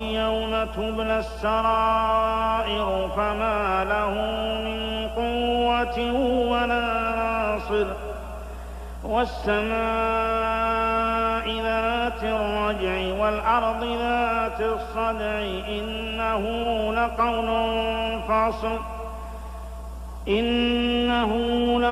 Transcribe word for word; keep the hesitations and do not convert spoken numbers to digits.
يوم تبلى السرائر فما له من قوة ولا ناصر والسماء ذات الرجع والأرض ذات الصدع إنه لقول فصل إنه